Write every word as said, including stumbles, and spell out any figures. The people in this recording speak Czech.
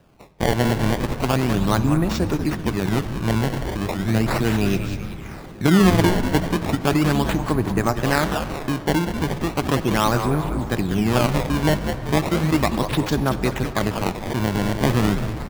Vyučovanými mladými se totiž podle nich nemoc nejsilněji. Domnívají, že případy nemoci COVID devatenáct úterý oproti nálezům z úterý minulého týdne bylo zhruba od třicet na pět set padesát.